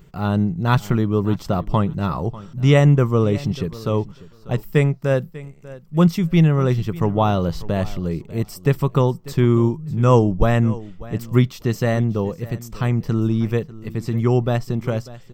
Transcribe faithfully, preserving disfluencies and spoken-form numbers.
and naturally we'll reach that point now, the end of relationships. So I think that once you've been in a relationship for a while especially, it's difficult to know when it's reached this end or if it's time to leave it, if it's in your best interest.